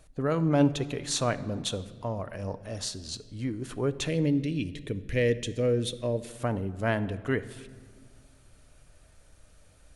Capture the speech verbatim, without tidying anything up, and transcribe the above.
The romantic excitements of R L S's youth were tame indeed compared to those of Fanny van der Grift.